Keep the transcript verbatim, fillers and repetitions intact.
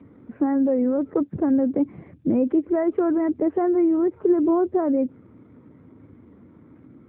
Fan viewers को पसंद होते हैं। मैं एक एक फ्लैश और में आते हैं फैन व्यूअर्स के लिए बहुत सारे